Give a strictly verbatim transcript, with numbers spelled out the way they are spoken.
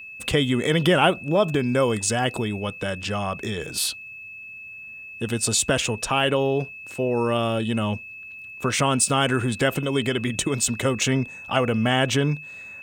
K U. And again, I'd love to know exactly what that job is. If it's a special title for, uh, you know, for Sean Snyder, who's definitely going to be doing some coaching, I would imagine.